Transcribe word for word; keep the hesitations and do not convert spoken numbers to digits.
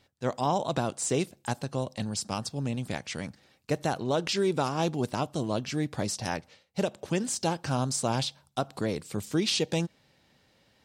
They're all about safe, ethical, and responsible manufacturing. Get that luxury vibe without the luxury price tag. Hit up quince.com slash upgrade for free shipping.